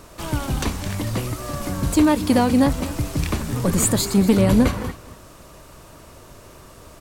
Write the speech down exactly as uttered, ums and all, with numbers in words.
Til merkedagene og de største jubileene.